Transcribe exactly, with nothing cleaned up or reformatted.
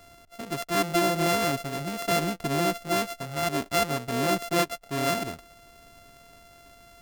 He described the old man so that he said he could no sweat for having ever been no sweat created.